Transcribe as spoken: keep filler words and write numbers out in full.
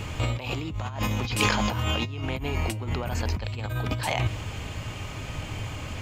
पहली बार कुछ लिखा था, ये मैंने गूगल द्वारा सर्च करके आपको दिखाया है।